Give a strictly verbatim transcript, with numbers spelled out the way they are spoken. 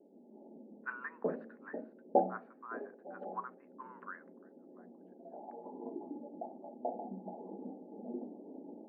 A linguist list classifies it as one of the Umbrian group of languages.